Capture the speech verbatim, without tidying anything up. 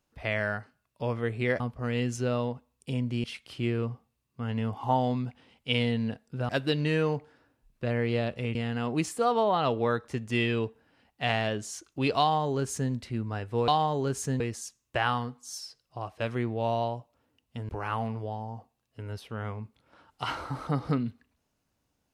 pair over here. Valparaiso Indy H Q, my new home in Val- at the new, better yet, Adriano. We still have a lot of work to do as we all listen to my voice, all listen to voice bounce off every wall and brown wall in this room. Um,